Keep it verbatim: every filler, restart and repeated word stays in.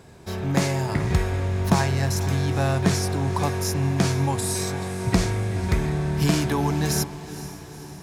Mehr feierst lieber, bis du kotzen musst. Hedonismus